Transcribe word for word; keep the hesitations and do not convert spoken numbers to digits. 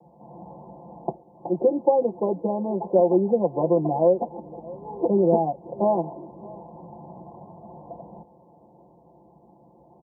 We couldn't find a sledgehammer, so we're using a rubber mallet. Look at that. Oh.